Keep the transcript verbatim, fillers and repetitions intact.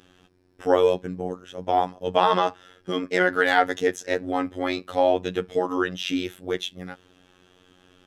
pro-open borders. Obama, Obama, whom immigrant advocates at one point called the deporter-in-chief, which, you know,